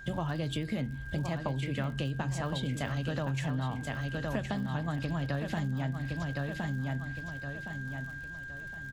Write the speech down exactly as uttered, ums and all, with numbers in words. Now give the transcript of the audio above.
中國海嘅主權，並且部署咗幾百艘船隻喺嗰度巡邏。菲律賓海岸警衛隊發言人，警衛隊發言人，警衛隊發言人。